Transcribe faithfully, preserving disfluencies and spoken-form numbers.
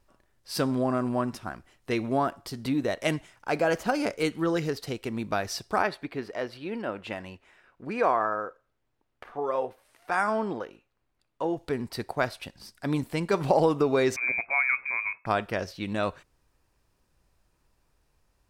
some one-on-one time. They want to do that. And I got to tell you, it really has taken me by surprise because, as you know, Jenny, we are profoundly open to questions. I mean, think of all of the ways podcast, you know,